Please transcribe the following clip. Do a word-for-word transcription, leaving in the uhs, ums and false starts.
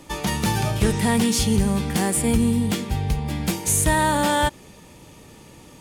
夜谷市の風にさあ